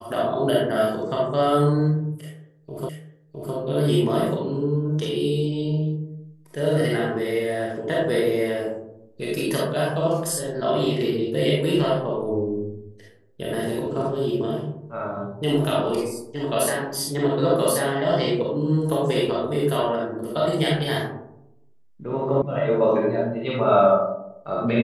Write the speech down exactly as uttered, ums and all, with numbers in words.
động ổn định rồi, cũng không có cũng không, cũng không có gì mới, cũng chỉ tớ thì làm về phụ trách về cái kỹ thuật á, có lỗi gì thì tớ giải quyết thôi, còn giờ này thì cũng không có gì mới. À, nhưng mà cậu nhưng mà cậu sang nhưng mà lúc cậu sang đó thì cũng công việc họ cũng yêu cầu là có tiếng Nhật nha. đúng không, công phải yêu cầu tiếng Nhật, thế nhưng mà ở bên